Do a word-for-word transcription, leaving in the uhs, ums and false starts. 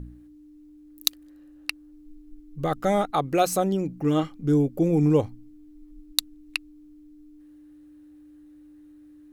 Bakan a blasani glan be o kongo nu lo.